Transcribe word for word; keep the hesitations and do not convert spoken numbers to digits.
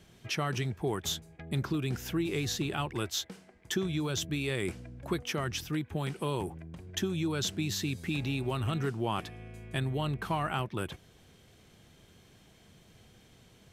Charging ports, including three A C outlets, two U S B A, Quick Charge three point oh, two U S B C P D one hundred watt, and one car outlet.